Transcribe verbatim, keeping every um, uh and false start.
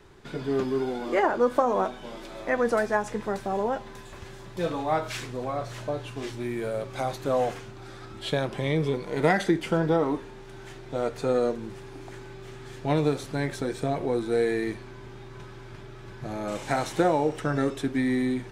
Can do a little. Uh, yeah, a little follow up. Everyone's always asking for a follow up. Yeah, the last the last clutch was the uh, pastel champagnes, and it actually turned out that um, one of the snakes I thought was a uh, pastel turned out to be